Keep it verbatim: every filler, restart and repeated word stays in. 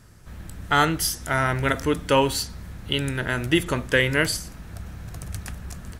and I'm gonna put those in uh, div containers.